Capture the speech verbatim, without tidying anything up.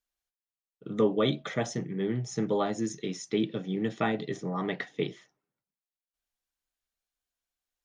The white crescent moon symbolizes a state of unified Islamic faith.